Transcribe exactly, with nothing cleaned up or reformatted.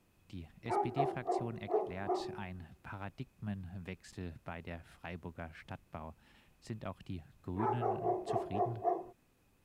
Die S P D-Fraktion erklärt einen Paradigmenwechsel bei der Freiburger Stadtbau. Sind auch die Grünen zufrieden?